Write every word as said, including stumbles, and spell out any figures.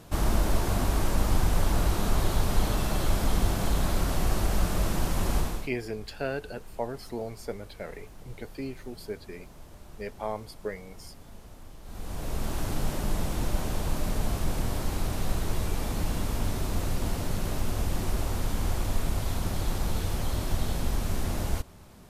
He is interred at Forest Lawn Cemetery in Cathedral City, near Palm Springs.